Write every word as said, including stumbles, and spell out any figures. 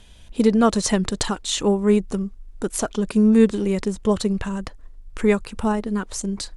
He did not attempt to touch or read them, but sat looking moodily at his blotting pad, preoccupied and absent.